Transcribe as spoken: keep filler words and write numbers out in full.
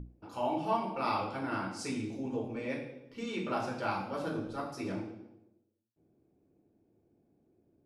ของห้องเปล่าขนาด สี่คูณหก เมตรที่ปราศจากวัสดุซับเสียง